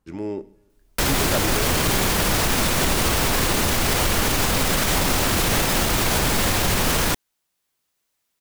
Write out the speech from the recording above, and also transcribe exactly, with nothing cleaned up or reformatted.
μου